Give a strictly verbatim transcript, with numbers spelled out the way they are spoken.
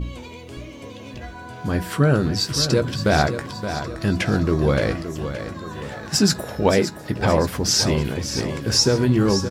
My friends stepped back and turned away. This is quite a powerful scene, I think. A seven-year-old